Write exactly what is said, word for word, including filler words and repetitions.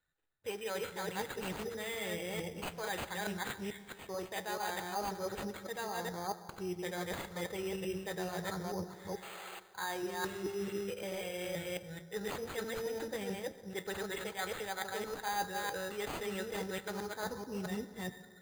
periodicamente, né, esporadicamente, foi pedalada na rua, gosto muito de pedalada na rua, e pedalada na rua, e pedalada na rua. Aí, é, eu me sentia muito bem, né? Depois eu chegava, chegava cansada, e assim, eu tenho dois pra montar ruim, né?